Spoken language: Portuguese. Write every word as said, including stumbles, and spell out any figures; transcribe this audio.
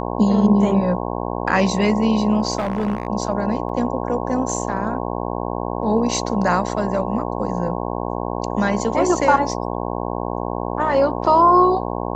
E às vezes não sobra, não sobra nem tempo para eu pensar ou estudar ou fazer alguma coisa. Mas e você? Ah, eu tô